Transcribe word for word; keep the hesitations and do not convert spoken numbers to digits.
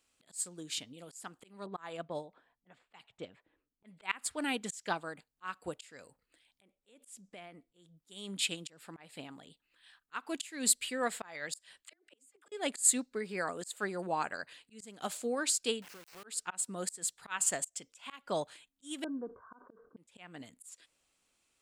a solution, you know, something reliable and effective. And that's when I discovered AquaTrue. And it's been a game changer for my family. AquaTrue's purifiers, they're basically like superheroes for your water, using a four-stage reverse osmosis process to tackle even the toughest contaminants.